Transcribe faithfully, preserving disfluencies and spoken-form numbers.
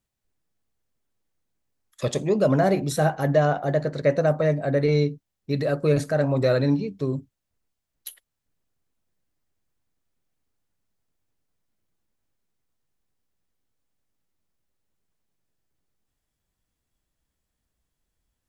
Cocok juga, menarik. Bisa ada ada keterkaitan apa yang ada di ide aku yang sekarang mau jalanin gitu.